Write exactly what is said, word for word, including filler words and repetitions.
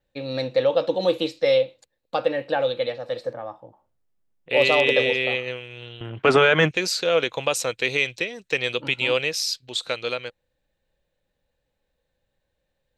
mente loca. ¿Tú cómo hiciste para tener claro que querías hacer este trabajo? ¿O es algo que te gusta? Em, pues obviamente es- hablé con bastante gente, teniendo Ujú. opiniones, buscando la mejor